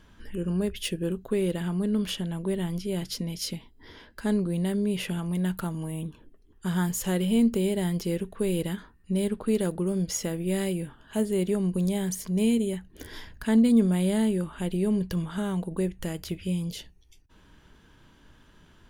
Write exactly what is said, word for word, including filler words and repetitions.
rurimu ebicu birikwera hamwe n'omushana gw'erangi ya kinekye kandi gwine amaisho hamwe n'akamwenyu. Ahansi hariho ente y'erangi erikwera n'erikwiragura omu bisya byayo haza eri omu bunyaasi nerya kandi enyuma yaayo hariyo omuti muhango gw'ebitaagi bingi.